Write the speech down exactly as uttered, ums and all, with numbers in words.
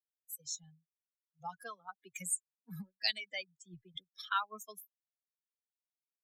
session. Buckle up because we're going to dive deep into powerful